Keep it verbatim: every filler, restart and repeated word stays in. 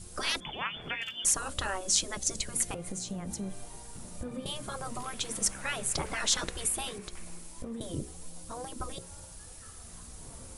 Soft eyes she lifted to his face as she answered, "Believe on the Lord Jesus Christ, and thou shalt be saved. Believe. Only believe."